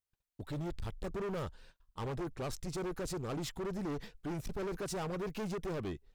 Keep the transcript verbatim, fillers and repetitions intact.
ওকে নিয়ে ঠাট্টা করো না। আমাদের ক্লাস টিচারের কাছে নালিশ করে দিলে প্রিন্সিপালের কাছে আমাদেরকেই যেতে হবে।